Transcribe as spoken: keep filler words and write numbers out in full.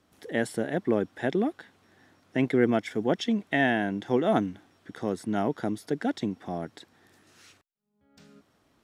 as the Abloy padlock. Thank you very much for watching, and hold on, because now comes the gutting part.